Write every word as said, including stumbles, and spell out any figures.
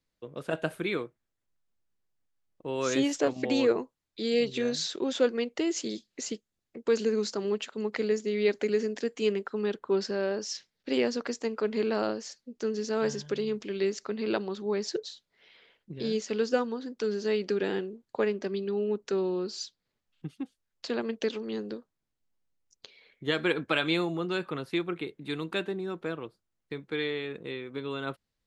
O sea, está frío. O Sí, es está como, frío y ya, ellos usualmente sí, sí, pues les gusta mucho, como que les divierte y les entretiene comer cosas frías o que estén congeladas. Entonces a veces, por ah, ejemplo, les congelamos huesos ya. y se los damos, entonces ahí duran cuarenta minutos solamente rumiando. Ya, pero para mí es un mundo desconocido porque yo nunca he tenido perros. Siempre eh, vengo de una